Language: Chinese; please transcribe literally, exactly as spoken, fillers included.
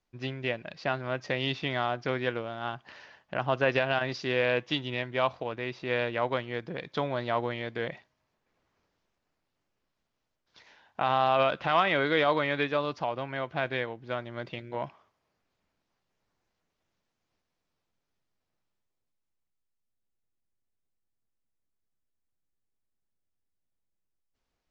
经典的，像什么陈奕迅啊、周杰伦啊，然后再加上一些近几年比较火的一些摇滚乐队，中文摇滚乐队。啊、台湾有一个摇滚乐队叫做草东没有派对，我不知道你有没有听过。